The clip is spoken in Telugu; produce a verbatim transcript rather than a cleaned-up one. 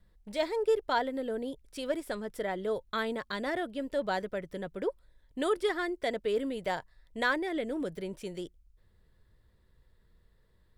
జహంగీర్ పాలనలోని చివరి సంవత్సరాల్లో ఆయన అనారోగ్యంతో బాధపడుతున్నప్పుడు, నూర్జహాన్ తన పేరు మీద నాణేలను ముద్రించింది.